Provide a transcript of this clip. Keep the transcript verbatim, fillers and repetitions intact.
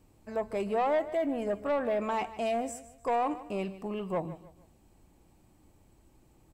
Lo que yo he tenido problema es con el pulgón.